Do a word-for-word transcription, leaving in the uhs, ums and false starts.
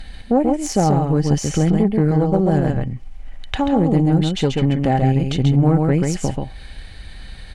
What it saw was a slender girl of eleven, taller than most children of that age and more graceful.